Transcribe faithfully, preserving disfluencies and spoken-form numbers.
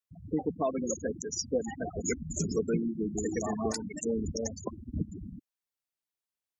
think we're probably going to take this steady path. So they usually do it on the